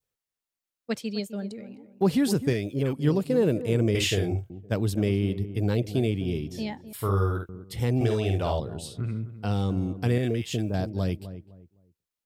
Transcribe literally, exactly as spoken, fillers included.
Watiti is the one doing it. Well, here's the thing. You know, you're looking at an animation that was made in nineteen eighty-eight yeah. for ten million dollars. Mm-hmm. Um, an animation that, like,